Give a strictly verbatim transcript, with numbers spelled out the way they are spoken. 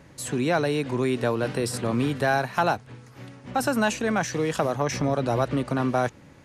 سوریه علیه گروه دولت اسلامی در حلب. پس از نشر مشروع خبرها شما را دعوت میکنم به